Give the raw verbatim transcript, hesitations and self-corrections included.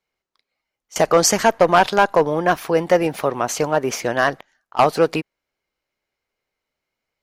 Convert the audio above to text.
Se aconseja tomarla como una fuente de información adicional a otro tipo